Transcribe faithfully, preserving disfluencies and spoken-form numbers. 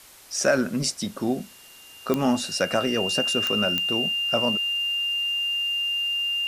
Sal Nistico commence sa carrière au saxophone alto avant de